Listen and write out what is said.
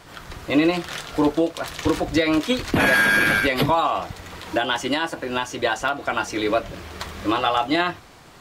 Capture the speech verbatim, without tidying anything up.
Ini nih kerupuk kerupuk jengki, kerupuk jengkol. Dan nasinya seperti nasi biasa, bukan nasi liwet. Cuman lalapnya